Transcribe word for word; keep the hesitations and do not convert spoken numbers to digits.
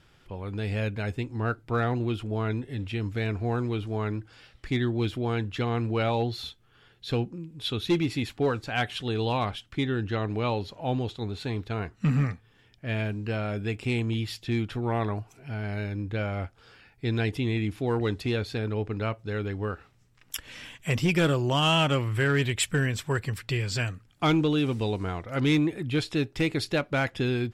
And they had, I think Mark Brown was one, and Jim Van Horn was one, Peter was one, John Wells. So so C B C Sports actually lost Peter and John Wells almost on the same time. Mm-hmm. And uh, they came east to Toronto, and uh, in nineteen eighty-four, when T S N opened up, there they were. And he got a lot of varied experience working for T S N. Unbelievable amount. I mean, just to take a step back to